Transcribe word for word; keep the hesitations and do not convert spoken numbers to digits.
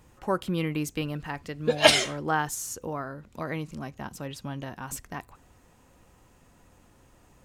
poor communities being impacted more or less or or anything like that. So I just wanted to ask that question.